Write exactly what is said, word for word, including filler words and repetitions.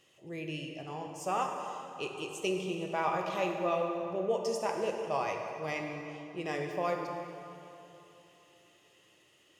really an answer. It, it's thinking about, okay, well, well, what does that look like when, you know, if I was